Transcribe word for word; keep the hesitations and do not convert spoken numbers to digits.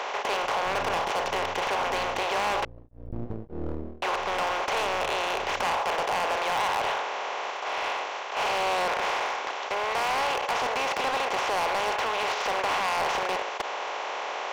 allting kommer på något sätt utifrån. Det är inte jag gjort någonting i skapandet av vem jag är. Eh, nej, alltså det skulle jag väl inte säga. Men jag tror just som det här som det